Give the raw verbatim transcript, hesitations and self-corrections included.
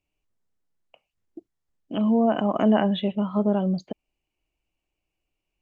هو هو لا، انا شايفاها خطر على المستقبل.